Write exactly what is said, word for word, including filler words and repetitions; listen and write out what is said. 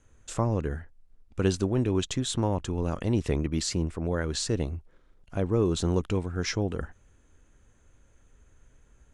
I followed her, but as the window was too small to allow anything to be seen from where I was sitting, I rose and looked over her shoulder.